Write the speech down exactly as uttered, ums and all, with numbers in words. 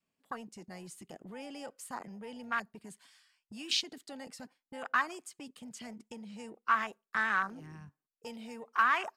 disappointed and I used to get really upset and really mad because you should have done X. No, I need to be content in who I am, yeah. in who I